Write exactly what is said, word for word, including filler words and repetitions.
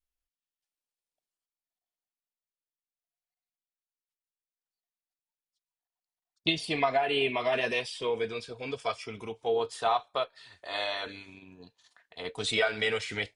Sì, sì, magari, magari adesso vedo un secondo, faccio il gruppo WhatsApp, ehm, e così almeno ci metto